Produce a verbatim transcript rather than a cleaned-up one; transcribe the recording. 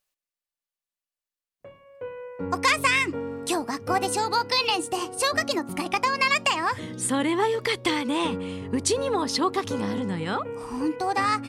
お母さん、今日学校で消防訓練して消火器の使い方を習ったよ。それはよかったわね。うちにも消火器があるのよ。本当だ。